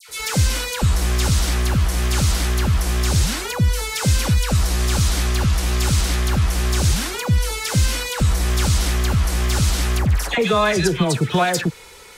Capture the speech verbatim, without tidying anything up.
Hey guys, it's Markiplier.